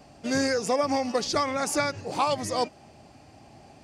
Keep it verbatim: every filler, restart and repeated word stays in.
اللي ظلمهم بشار الأسد وحافظ